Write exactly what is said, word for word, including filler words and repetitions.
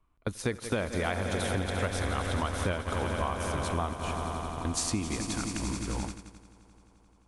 At six thirty, I had just finished dressing after my third cold bath since lunch, and Celia tapped on the door.